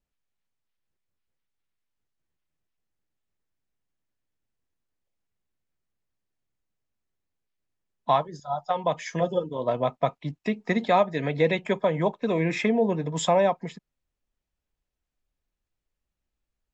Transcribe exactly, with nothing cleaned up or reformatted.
Abi zaten bak şuna döndü olay. Bak bak gittik dedik ki abi dedim "e, gerek yok falan. Yok dedi öyle şey mi olur dedi. Bu sana yapmıştı.